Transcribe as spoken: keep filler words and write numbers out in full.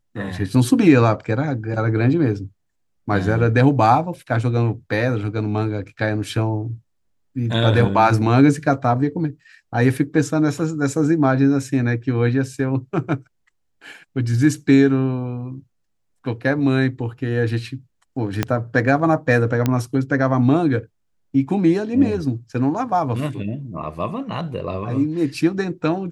A É. gente não subia lá, porque era, era grande mesmo. Mas era Aham. derrubava, ficava jogando pedra, jogando manga que caía no chão e para derrubar as Aham. mangas e catava e ia comer. Aí eu fico pensando nessas, nessas imagens assim, né? Que hoje ia ser o, o desespero de qualquer mãe, porque a gente, pô, a gente tá- pegava na pedra, pegava nas coisas, pegava a manga e comia ali É. mesmo. Você não lavava a fruta. Uhum. Não lavava nada, Aí lavava. metia o dentão,